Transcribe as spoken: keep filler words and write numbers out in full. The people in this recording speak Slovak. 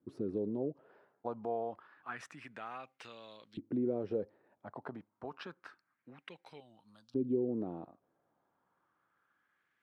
sezónnou, lebo aj z tých dát vyplýva, že ako keby počet útokov medveďov na